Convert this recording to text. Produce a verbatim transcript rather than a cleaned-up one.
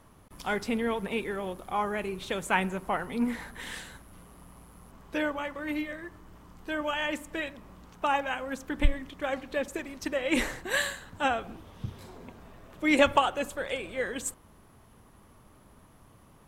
Our ten-year-old and eight-year-old already show signs of farming. They're why we're here. They're why I spent five hours preparing to drive to Jeff City today. um, we have fought this for eight years.